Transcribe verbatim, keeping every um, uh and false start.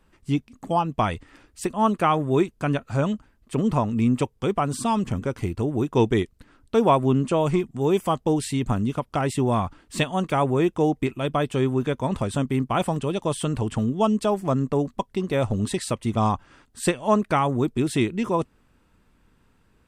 已關閉。錫安教會近日響總堂連續舉辦三場嘅祈禱會告別。對華援助協會發佈視頻以及介紹話，錫安教會告別禮拜聚會嘅講台上邊擺放咗一個信徒從溫州運到北京嘅紅色十字架。錫安教會表示呢、這個